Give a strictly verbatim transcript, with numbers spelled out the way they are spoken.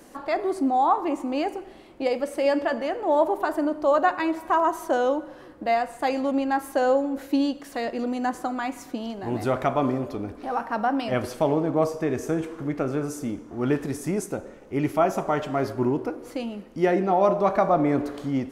até dos móveis mesmo, e aí você entra de novo fazendo toda a instalação dessa iluminação fixa, iluminação mais fina. Vamos né? dizer o acabamento, né? É o acabamento. É, você falou um negócio interessante, porque muitas vezes assim, o eletricista, ele faz essa parte mais bruta. Sim. E aí na hora do acabamento, que